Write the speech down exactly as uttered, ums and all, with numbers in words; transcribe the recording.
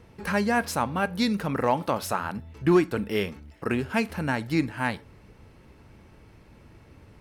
ทายาทสามารถยื่นคำร้องต่อศาลด้วยตนเองหรือให้ทนายยื่นให้